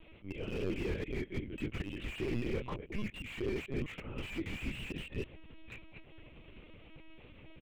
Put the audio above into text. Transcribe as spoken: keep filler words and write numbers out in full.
mehrere politische